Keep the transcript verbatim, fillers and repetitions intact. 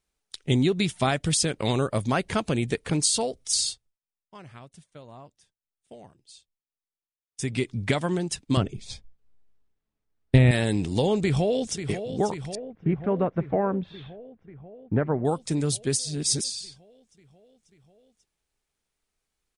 and you'll be five percent owner of my company that consults on how to fill out forms to get government monies. And lo and behold, behold it worked. Behold, he behold, filled out the behold, forms, behold, behold, never worked in those businesses.